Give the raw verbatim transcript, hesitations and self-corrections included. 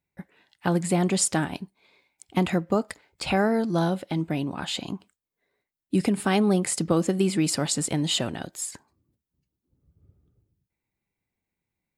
Alexandra Stein, and her book, Terror, Love, and Brainwashing. You can find links to both of these resources in the show notes.